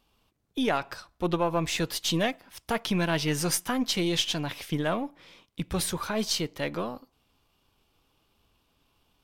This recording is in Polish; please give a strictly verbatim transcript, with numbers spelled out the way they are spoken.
I jak? Podobał Wam się odcinek? W takim razie zostańcie jeszcze na chwilę i posłuchajcie tego,